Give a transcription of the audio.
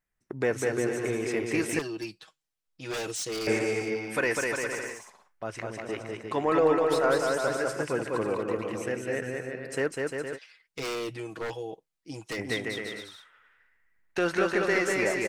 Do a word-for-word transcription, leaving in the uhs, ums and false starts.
verse, verse eh, sentirse durito y verse fresco, básicamente. ¿Cómo lo, lo sabes? ¿Sabes? Pues el color tiene que ser, ser, ser, ser eh, de un rojo intenso. Entonces, lo que te decía,